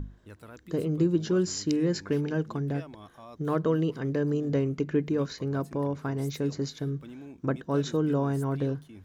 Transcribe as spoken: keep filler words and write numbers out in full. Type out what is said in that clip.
The individual's serious criminal conduct not only undermine the integrity of Singapore financial system but also law and order.